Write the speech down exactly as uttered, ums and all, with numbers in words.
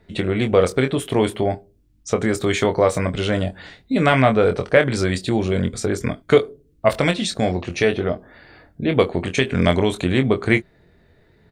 либо распредустройству соответствующего класса напряжения. И нам надо этот кабель завести уже непосредственно к автоматическому выключателю, либо к выключателю нагрузки, либо к